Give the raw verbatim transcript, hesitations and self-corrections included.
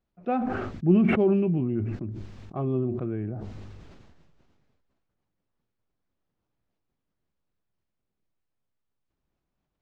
bunun sorunu buluyorsun anladığım kadarıyla.